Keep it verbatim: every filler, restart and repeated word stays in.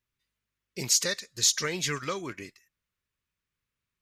Instead, the stranger lowered it.